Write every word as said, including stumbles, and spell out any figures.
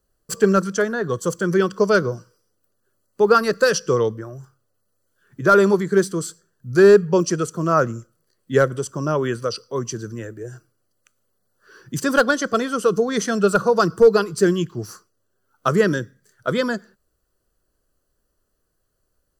w tym nadzwyczajnego, co w tym wyjątkowego? Poganie też to robią. I dalej mówi Chrystus, wy bądźcie doskonali, jak doskonały jest wasz Ojciec w niebie. I w tym fragmencie Pan Jezus odwołuje się do zachowań pogan i celników. A wiemy, a wiemy,